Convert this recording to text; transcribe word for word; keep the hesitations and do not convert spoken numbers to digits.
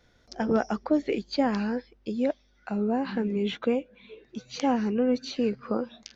aba akoze icyaha Iyo abahamijwe icyaha n urukiko